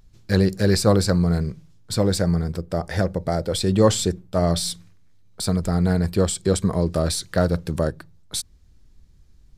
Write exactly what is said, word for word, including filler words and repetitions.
Eli, eli se oli semmoinen, se oli semmoinen tota, helppo päätös. Ja jos sitten taas sanotaan näin, että jos, jos me oltaisiin käytetty vaikka